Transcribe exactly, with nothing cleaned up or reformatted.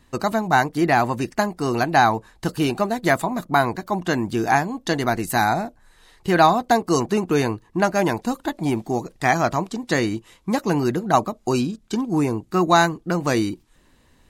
Có văn bản chỉ đạo vào việc tăng cường lãnh đạo, thực hiện công tác giải phóng mặt bằng các công trình dự án trên địa bàn thị xã. Theo đó, tăng cường tuyên truyền, nâng cao nhận thức trách nhiệm của cả hệ thống chính trị, nhất là người đứng đầu cấp ủy, chính quyền, cơ quan, đơn vị.